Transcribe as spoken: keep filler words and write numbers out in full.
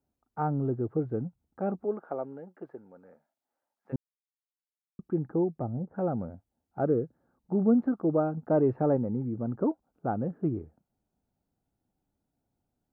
आं लोगोफोरजों कारपुल खालामनो गोजोन मोनो। जों फुटप्रिन्टखौ बाङाइ खालामो आरो गुबुन सोरखौबा गारि सालायनायनि बिबानखौ लानो होयो।